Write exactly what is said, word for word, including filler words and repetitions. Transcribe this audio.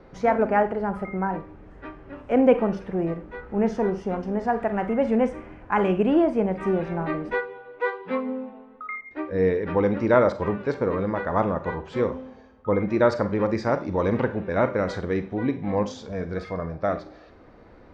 denunciar el que altres han fet mal. Hem de construir unes solucions, unes alternatives i unes alegries i energies noves. Eh, volem tirar als corruptes, però volem acabar amb la corrupció. Volem tirar els que han privatitzat i volem recuperar per al servei públic molts eh, drets fonamentals.